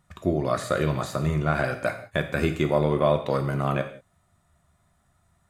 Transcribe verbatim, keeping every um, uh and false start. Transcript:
kuulaessa ilmassa niin läheltä, että hiki valui valtoimenaan ja